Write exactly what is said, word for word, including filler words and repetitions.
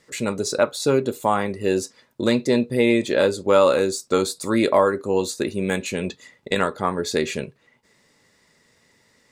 of this episode to find his LinkedIn page as well as those three articles that he mentioned in our conversation.